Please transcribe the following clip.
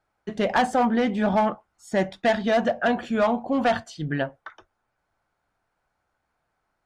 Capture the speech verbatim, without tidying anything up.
Étaient assemblés durant cette période incluant convertibles.